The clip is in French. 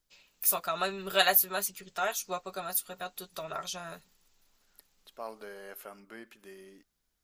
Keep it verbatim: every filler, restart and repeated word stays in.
qui sont quand même relativement sécuritaires. Je vois pas comment tu pourrais perdre tout ton argent. Tu parles de F N B puis des